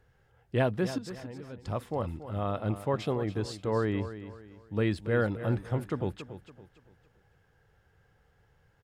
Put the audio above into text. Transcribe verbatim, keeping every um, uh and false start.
Yeah, this yeah, is this kind is of a tough one. one. Uh, uh, unfortunately, this story lays bare an uncomfortable